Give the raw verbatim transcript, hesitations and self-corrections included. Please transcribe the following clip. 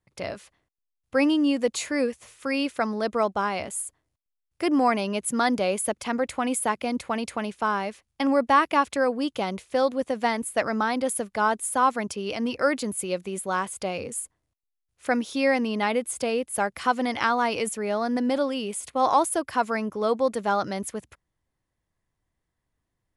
bringing you the truth free from liberal bias. Good morning, it's Monday, September twenty-second, twenty twenty-five, and we're back after a weekend filled with events that remind us of God's sovereignty and the urgency of these last days. From here in the United States, our covenant ally Israel, and the Middle East, while also covering global developments with